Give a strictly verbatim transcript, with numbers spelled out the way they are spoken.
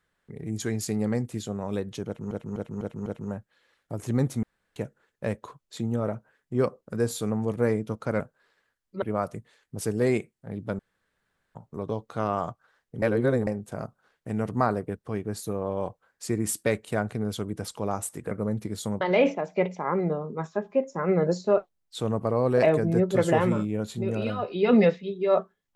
I suoi insegnamenti sono legge per me, per me, per me, per me, per me. Altrimenti mi picchia. Ecco, signora, io adesso non vorrei toccare i privati, ma se lei il bambino lo tocca e lo violenta, è normale che poi questo si rispecchia anche nella sua vita scolastica, argomenti che sono... Ma lei sta scherzando, ma sta scherzando, adesso Sono parole è che ha un mio detto suo problema. figlio, Io, signora. io, io mio figlio